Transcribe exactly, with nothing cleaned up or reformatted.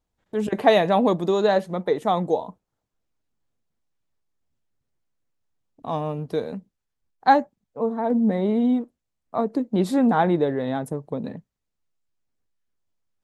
就是开演唱会不都在什么北上广？嗯，对。哎，我还没，哦，对，你是哪里的人呀？在国内？